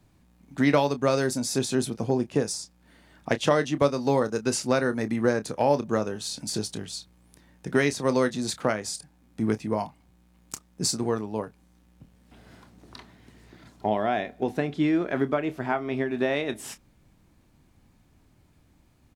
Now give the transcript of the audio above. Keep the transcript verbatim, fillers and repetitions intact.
Greet all the brothers and sisters with a holy kiss. I charge you by the Lord that this letter may be read to all the brothers and sisters. The grace of our Lord Jesus Christ be with you all. This is the word of the Lord. All right. Well, thank you, everybody, for having me here today. It's